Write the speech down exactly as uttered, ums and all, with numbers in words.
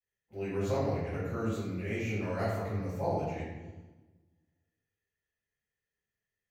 resembling. It occurs in Asian or African mythology.